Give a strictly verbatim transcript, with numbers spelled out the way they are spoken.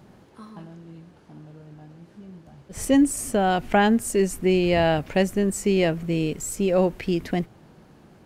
Since uh, France is the uh, presidency of the C O P twenty